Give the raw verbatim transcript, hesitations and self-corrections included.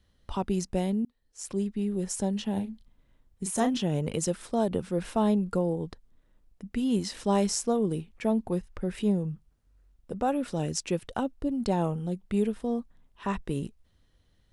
Poppies bend, sleepy with sunshine. The sunshine is a flood of refined gold. The bees fly slowly, drunk with perfume. The butterflies drift up and down like beautiful, happy